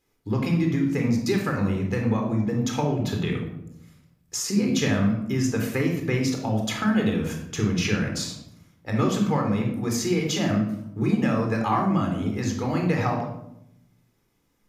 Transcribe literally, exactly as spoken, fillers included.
looking to do things differently than what we've been told to do. C H M is the faith-based alternative to insurance. And most importantly, with C H M, we know that our money is going to help